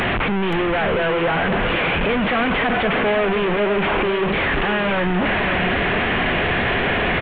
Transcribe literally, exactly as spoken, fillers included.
to meet you right where we are. In John chapter four, we really see um,